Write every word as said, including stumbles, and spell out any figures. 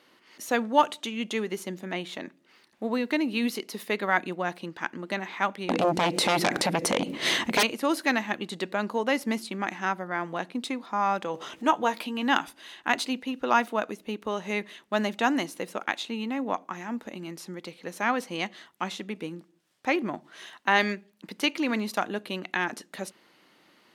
So what do you do with this information? Well, we're going to use it to figure out your working pattern. We're going to help you in day two's activity. Okay, it's also going to help you to debunk all those myths you might have around working too hard or not working enough. Actually, people, I've worked with people who, when they've done this, they've thought, actually, you know what, I am putting in some ridiculous hours here. I should be being paid more. Um, particularly when you start looking at customers.